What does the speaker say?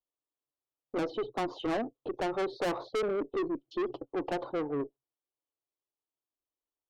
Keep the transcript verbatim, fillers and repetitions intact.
La suspension est un ressort semi-elliptique aux quatre roues.